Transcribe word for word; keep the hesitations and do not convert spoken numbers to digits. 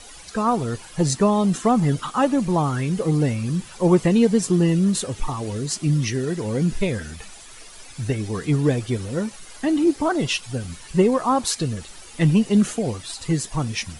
scholar has gone from him, either blind or lame, or with any of his limbs or powers injured or impaired. They were irregular, and he punished them. They were obstinate, and he enforced his punishment.